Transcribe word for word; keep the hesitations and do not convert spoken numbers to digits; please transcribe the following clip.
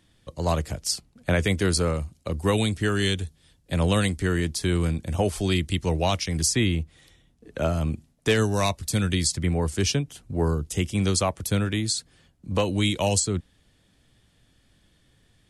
a lot of cuts. And I think there's a, a growing period and a learning period too, and, and hopefully people are watching to see um, there were opportunities to be more efficient. We're taking those opportunities, but we also